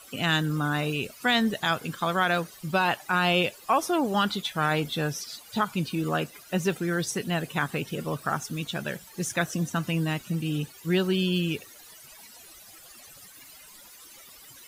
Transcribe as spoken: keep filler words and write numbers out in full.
and my friends out in Colorado. But I also want to try just talking to you like as if we were sitting at a cafe table across from each other, discussing something that can be really